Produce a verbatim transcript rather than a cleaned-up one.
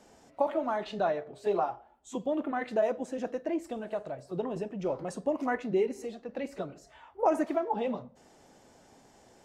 Qual que é o marketing da Apple? Sei lá, supondo que o marketing da Apple seja ter três câmeras aqui atrás. Tô dando um exemplo idiota, mas supondo que o marketing deles seja ter três câmeras. Uma hora isso aqui vai morrer, mano.